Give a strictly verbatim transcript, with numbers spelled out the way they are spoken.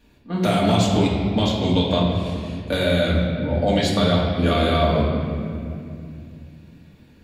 Mm-hmm. Tämä Maskun, Maskun tota, eh, omistaja ja, ja